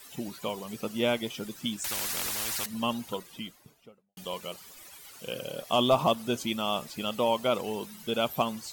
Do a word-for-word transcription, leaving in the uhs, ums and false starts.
torsdagar. Man vet att Jäger körde tisdagar. Man vet att Mantorp typ körde måndagar. Eh, alla hade sina, sina dagar och det där fanns